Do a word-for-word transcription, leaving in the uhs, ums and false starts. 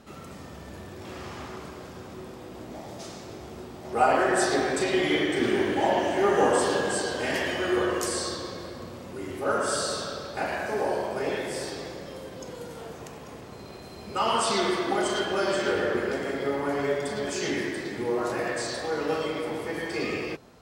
Riders can continue to walk your horses and reverse. Reverse at the walk, please. Novice youth, what's your pleasure? You're making your way to the chute. You are next. We're looking for fifteen.